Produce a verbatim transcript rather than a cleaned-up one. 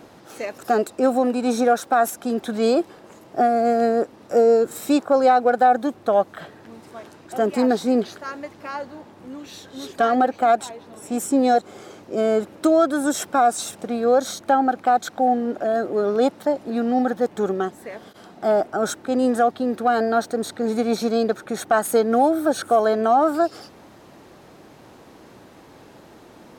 Certo. Portanto, eu vou-me dirigir ao espaço quinto D, uh, uh, fico ali a aguardar do toque. Muito bem. Portanto, imagino. Está marcado nos, nos Estão marcados, locais, não é? Sim senhor. Uh, todos os espaços exteriores estão marcados com uh, a letra e o número da turma. Certo. Uh, aos pequeninos ao quinto ano nós temos que nos dirigir ainda porque o espaço é novo, a escola é nova.